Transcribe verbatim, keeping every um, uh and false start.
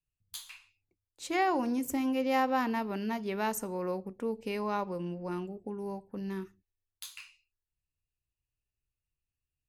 Kyewuunyisa engeri abaana bonna gye baasobola okutuuka ewaabwe mu bwangu ku Lwokuna.